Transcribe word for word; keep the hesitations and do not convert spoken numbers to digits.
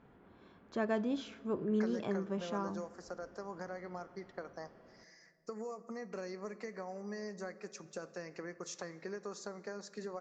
Jagdish, Rukmini collect and करने वाले जो विशाल। ऑफिसर रहते हैं वो घर आके मारपीट करते हैं। तो वो अपने ड्राइवर के गांव में जाके छुप जाते हैं कि भाई कुछ टाइम के लिए। तो उस टाइम क्या है, उसकी जो